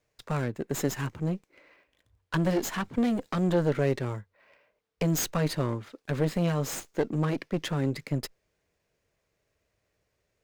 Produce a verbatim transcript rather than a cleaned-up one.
inspired that this is happening, and that it's happening under the radar, in spite of everything else that might be trying to continue.